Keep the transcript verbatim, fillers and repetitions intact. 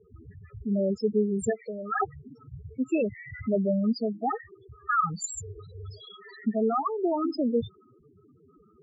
Also, this is a famous, okay, the bones of the house. The long bones of the